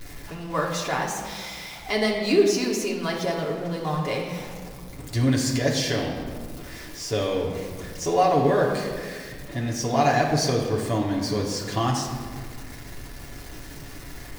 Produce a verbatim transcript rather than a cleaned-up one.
work stress. And then you too seemed like you had a really long day. Doing a sketch show. So it's a lot of work. And it's a lot of episodes we're filming, so it's constant.